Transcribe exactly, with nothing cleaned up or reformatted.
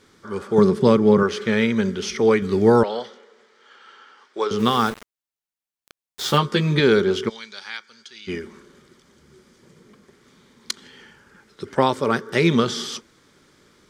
before the floodwaters came and destroyed the world was not something good is going to happen to you. The prophet Amos